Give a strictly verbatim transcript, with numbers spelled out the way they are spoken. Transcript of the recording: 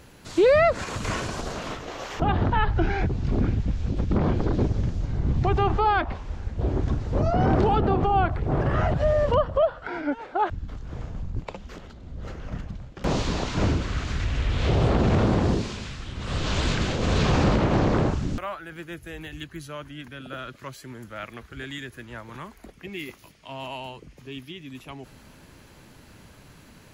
What the fuck? What the fuck? Però le vedete negli episodi del prossimo inverno, quelle lì le teniamo, no? Quindi ho dei video, diciamo,